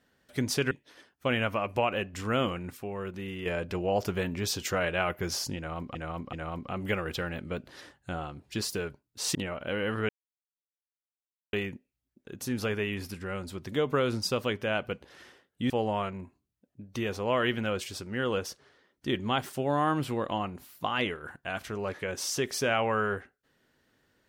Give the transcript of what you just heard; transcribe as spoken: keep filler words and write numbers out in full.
considered, funny enough, I bought a drone for the uh, DeWalt event just to try it out because, you know, I'm, you know, I'm, you know, I'm, I'm going to return it, but um, just to see, you know, everybody, it seems like they use the drones with the GoPros and stuff like that, but you full on D S L R, even though it's just a mirrorless, dude, my forearms were on fire after like a six hour